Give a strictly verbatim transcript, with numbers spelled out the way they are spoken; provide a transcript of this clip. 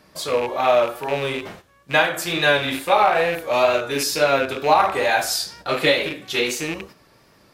So uh, for only nineteen ninety-five, uh, this uh, DeBlock ass. Okay, Jason.